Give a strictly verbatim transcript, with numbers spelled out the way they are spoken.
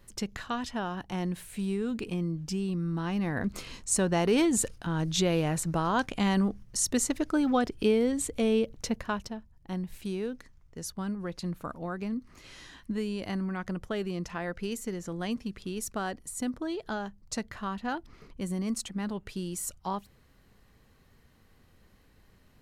Toccata and Fugue in D minor. So that is uh, J S Bach. And specifically, what is a toccata and fugue? This one written for organ. The and we're not going to play the entire piece. It is a lengthy piece, but simply a toccata is an instrumental piece off